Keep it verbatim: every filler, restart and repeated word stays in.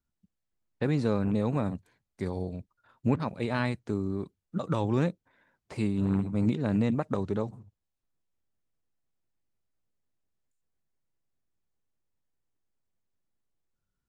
Thế bây giờ nếu mà kiểu muốn học a i từ đỡ đầu luôn ấy thì mình nghĩ là nên bắt đầu từ đâu?